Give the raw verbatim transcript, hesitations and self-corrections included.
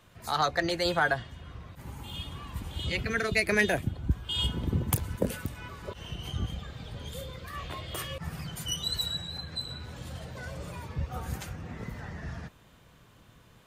आहो कन्नी ते ही फड़ एक मिनट रुक एक मिनट